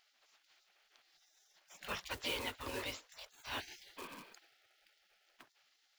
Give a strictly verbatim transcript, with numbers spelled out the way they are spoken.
Столько денег в инвестициях.